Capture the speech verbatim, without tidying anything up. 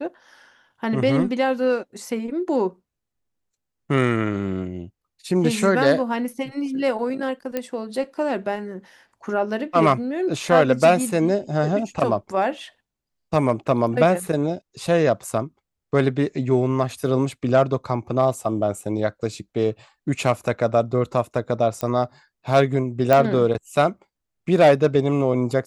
Hı Hani benim hı. bilardo şeyim bu. Hmm. Şimdi Tecrübem şöyle, bu. Hani seninle oyun arkadaşı olacak kadar ben kuralları bile tamam. bilmiyorum. Şöyle ben Sadece seni, bildiğim hı hı, üç tamam. top var. Tamam tamam, ben Öyle. seni şey yapsam, böyle bir yoğunlaştırılmış bilardo kampına alsam, ben seni yaklaşık bir üç hafta kadar, dört hafta kadar sana her gün bilardo Hı. öğretsem, bir ayda benimle oynayacaksın.